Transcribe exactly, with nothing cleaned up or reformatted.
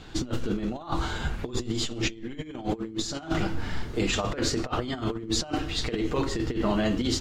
de mémoire, aux éditions J'ai lu, en volume simple, et je rappelle, c'est pas rien un volume simple, puisqu'à l'époque c'était dans l'indice